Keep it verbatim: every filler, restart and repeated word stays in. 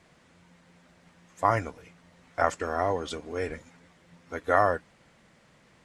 Finally, after hours of waiting, the guard